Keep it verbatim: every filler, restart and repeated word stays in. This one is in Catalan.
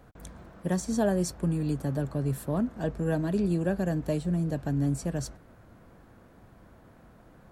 Gràcies a la disponibilitat del codi font, el programari lliure garanteix una independència respecte